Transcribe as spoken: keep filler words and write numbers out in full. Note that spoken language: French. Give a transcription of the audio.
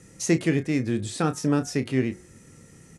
sécurité, du, du sentiment de sécurité.